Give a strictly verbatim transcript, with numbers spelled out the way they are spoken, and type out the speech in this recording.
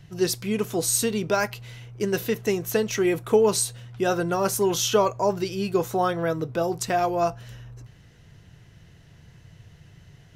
this beautiful city back in the fifteenth century. Of course, you have a nice little shot of the eagle flying around the bell tower.